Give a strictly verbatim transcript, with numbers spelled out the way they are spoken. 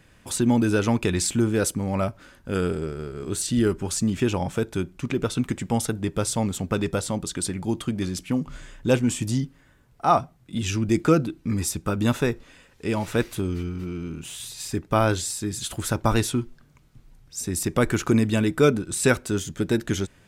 forcément des agents qui allaient se lever à ce moment-là, euh, aussi euh, pour signifier, genre en fait, euh, toutes les personnes que tu penses être des passants ne sont pas des passants parce que c'est le gros truc des espions. Là, je me suis dit, ah, ils jouent des codes, mais c'est pas bien fait. Et en fait, euh, c'est pas, c'est, je trouve ça paresseux. C'est, c'est pas que je connais bien les codes, certes, je, peut-être que je